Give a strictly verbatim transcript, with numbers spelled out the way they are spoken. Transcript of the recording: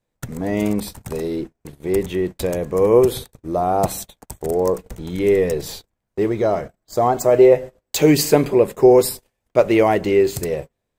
means the vegetables last for years. There we go. Science idea. Too simple, of course, but the idea is there.